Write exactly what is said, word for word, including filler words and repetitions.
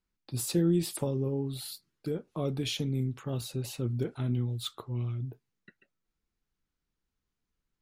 The series follows the auditioning process of the annual squad.